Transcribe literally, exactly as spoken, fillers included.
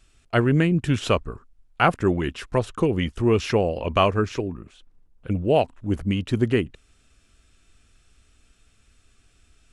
I remained to supper, after which Praskovy threw a shawl about her shoulders and walked with me to the gate.